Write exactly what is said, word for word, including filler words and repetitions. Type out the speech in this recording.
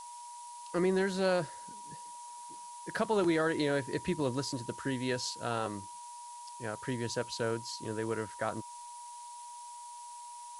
I mean, there's a, a couple that we already, you know, if, if people have listened to the previous, um, you know, previous episodes, you know, they would have gotten